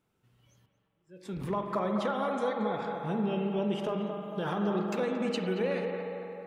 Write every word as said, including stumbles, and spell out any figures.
Zet zo'n vlak kantje aan, zeg maar. En, en wanneer dan de handen een klein beetje bewegen,